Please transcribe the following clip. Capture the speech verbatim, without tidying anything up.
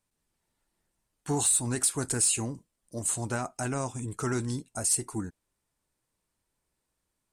Pour son exploitation, on fonda alors une colonie à Sekul.